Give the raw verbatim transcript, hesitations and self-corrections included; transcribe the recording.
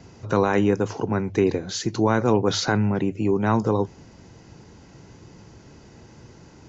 Talaia de Formentera, situada al vessant meridional de l'Altiplà.